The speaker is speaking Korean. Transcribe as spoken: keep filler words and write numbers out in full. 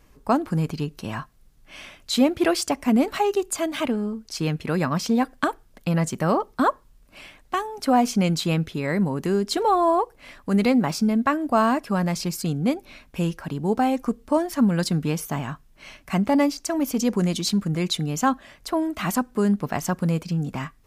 권 보내드릴게요. 지엠피로 시작하는 활기찬 하루, 지엠피로 영어 실력 업, 에너지도 업. 빵 좋아하시는 지엠피어 모두 주목! 오늘은 맛있는 빵과 교환하실 수 있는 베이커리 모바일 쿠폰 선물로 준비했어요. 간단한 신청 메시지 보내주신 분들 중에서 총 다섯 분 뽑아서 보내드립니다.